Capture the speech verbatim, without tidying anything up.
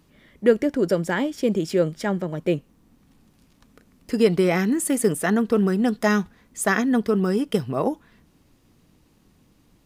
được tiêu thụ rộng rãi trên thị trường trong và ngoài tỉnh. Thực hiện đề án xây dựng xã nông thôn mới nâng cao, xã nông thôn mới kiểu mẫu,